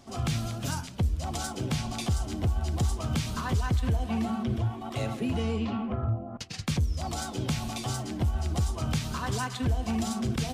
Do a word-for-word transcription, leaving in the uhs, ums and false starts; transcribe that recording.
I'd like to love you every day. I'd like to love you.